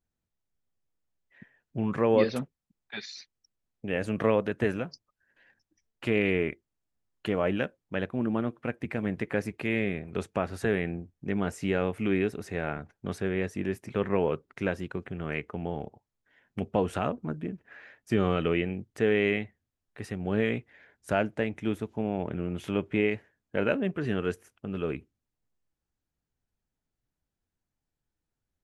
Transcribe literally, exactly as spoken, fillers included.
Un ¿Y robot, eso? Es, ya es un robot de Tesla que, que baila, baila como un humano prácticamente, casi que los pasos se ven demasiado fluidos, o sea, no se ve así el estilo robot clásico que uno ve como, como pausado, más bien, sino lo bien se ve que se mueve, salta incluso como en un solo pie. La verdad me impresionó el resto cuando lo vi.